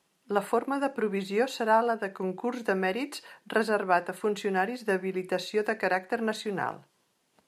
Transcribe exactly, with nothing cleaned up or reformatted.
La forma de provisió serà la de concurs de mèrits reservat a funcionaris d'habilitació de caràcter nacional.